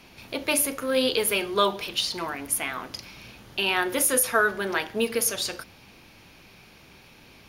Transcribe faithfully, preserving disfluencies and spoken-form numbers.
It basically is a low-pitched snoring sound, and this is heard when like mucus or secretion